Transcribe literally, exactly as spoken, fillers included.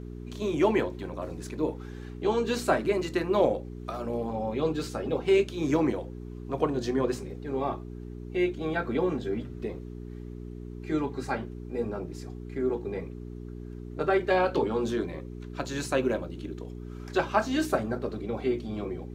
均余命っていうのがあるんですけど、よんじゅっさい現時点の、あのー、よんじゅっさいの平均余命、残りの寿命ですねっていうのは平均約 よんじゅういってんきゅうろくさいねんなんですよ。きゅうじゅうろくねんだいたいあとよんじゅうねん、はちじゅっさいぐらいまで生きると。じゃあはちじゅっさいになった時の平均余命